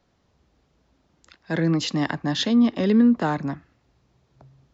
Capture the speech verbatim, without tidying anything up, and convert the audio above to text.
Рыночные отношения элементарно.